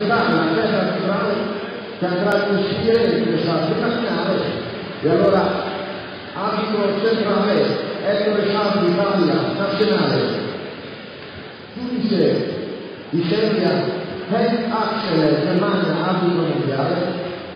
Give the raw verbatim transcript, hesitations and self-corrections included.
La testa centrale che andrà a uscire in questa prima finale e allora arbitro centrale Ettore Sciardi, Italia nazionale, giudice di Serbia Henk Axel, Germania, arbitro mondiale.